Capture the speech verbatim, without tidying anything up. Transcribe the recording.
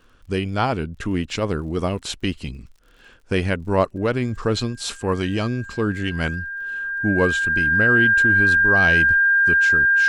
They nodded to each other without speaking. They had brought wedding presents for the young clergyman who was to be married to his bride, the church.